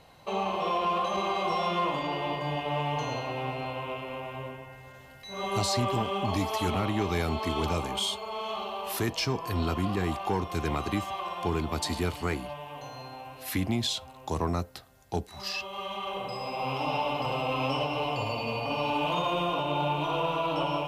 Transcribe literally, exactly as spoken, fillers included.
Ha sido Diccionario de Antigüedades, fecho en la Villa y Corte de Madrid por el Bachiller Rey. Finis Coronat Opus.